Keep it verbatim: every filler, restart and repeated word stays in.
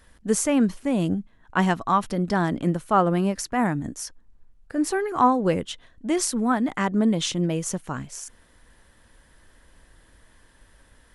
The same thing I have often done in the following experiments, concerning all which this one admonition may suffice.